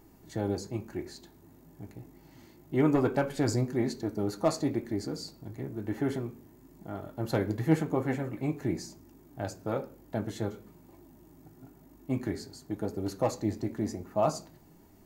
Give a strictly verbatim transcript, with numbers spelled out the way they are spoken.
temperature is increased. Okay, even though the temperature is increased, if the viscosity decreases, okay, the diffusion, uh, I'm sorry, the diffusion coefficient will increase as the temperature increases because the viscosity is decreasing fast.